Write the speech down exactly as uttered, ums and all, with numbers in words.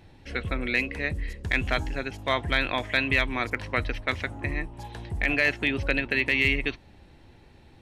Description में link है। And साथ ही साथ इसको ऑफलाइन ऑफलाइन भी आप मार्केट से परचेस कर सकते हैं। एंड गाइस इसको यूज़ करने का तरीका यही है कि